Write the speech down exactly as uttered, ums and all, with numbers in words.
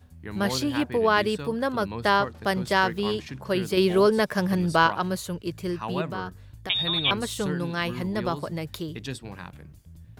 ꯃꯁꯤꯒꯤ ꯄꯨꯋꯥꯔꯤ ꯄꯨꯝꯅꯃꯛꯇ ꯄꯟꯖꯥꯕꯤ ꯈꯣꯏꯖꯩꯔꯣꯜꯅ ꯈꯪꯍꯟꯕ ꯑꯃꯁꯨꯡ ꯏꯊꯤꯜ ꯄꯤꯕ ꯑꯃꯁꯨꯡ ꯅꯨꯡꯉꯥꯏꯍꯟꯅꯕ ꯍꯣꯠꯅꯈꯤ꯫